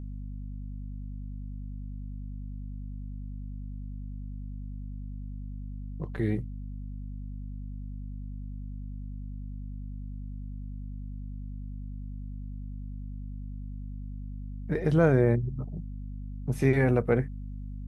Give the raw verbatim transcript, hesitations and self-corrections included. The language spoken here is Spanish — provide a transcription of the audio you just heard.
Ok. Es la de... Sí, la pareja.